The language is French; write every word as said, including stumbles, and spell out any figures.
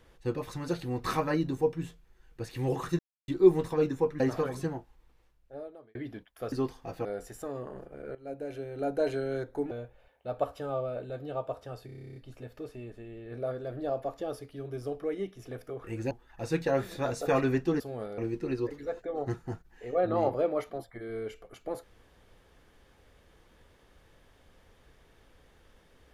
ça veut pas forcément dire qu'ils vont travailler deux fois plus. Parce qu'ils vont recruter des gens qui eux vont travailler deux fois plus. Ça n'arrive pas forcément. Ah, non, mais oui, de toute façon. Les autres à faire. Euh, c'est ça, hein. euh, l'adage, l'adage euh, comme euh, l'avenir appartient à ceux qui se lèvent tôt, c'est, c'est, l'avenir appartient à ceux qui ont des employés qui se lèvent tôt. Exact. À ceux qui arrivent à se faire lever tôt les, euh, lever tôt les autres. Exactement. Et ouais, non, mais... en vrai, moi je pense que. Je, je pense